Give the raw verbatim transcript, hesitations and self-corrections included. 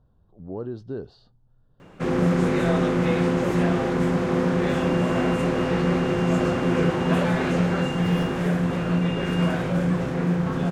What is this?